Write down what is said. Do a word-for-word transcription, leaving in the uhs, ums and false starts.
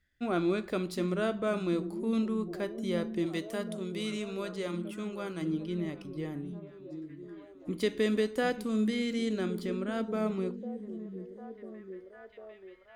Ameweka mche mraba mwekundu kati ya pembe tatu mbili, moja ya mchungwa na nyingine ya kijani. Mche pembe tatu mbili na mche mraba mwekundu